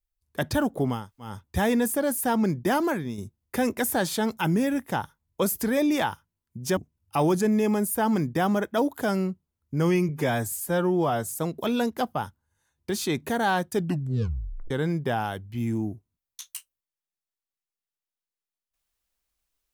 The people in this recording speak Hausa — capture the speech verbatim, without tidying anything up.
Qatar kuma ta yi nasarar samun damar ne kan ƙasashen Amerika, Australia, Japan a wajen neman samun damar ɗaukan nauyin gasar wasan ƙwallon ƙafa ta shekara ta dubu biyu da ashirin da biyu.